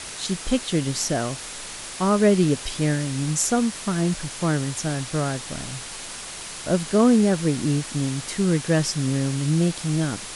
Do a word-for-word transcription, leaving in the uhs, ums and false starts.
She pictured herself already appearing in some fine performance on Broadway, of going every evening to her dressing room and making up